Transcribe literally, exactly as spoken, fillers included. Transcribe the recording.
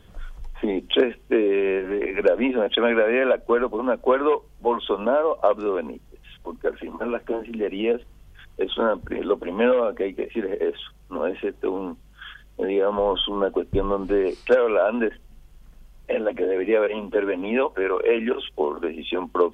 Sí, tres de, de gravísima, extrema gravedad el acuerdo, por un acuerdo Bolsonaro-Abdo Benítez, porque al final las cancillerías, es una, lo primero que hay que decir es eso, no es este un, digamos, una cuestión donde, claro, la Andes en la que debería haber intervenido, pero ellos, por decisión propia,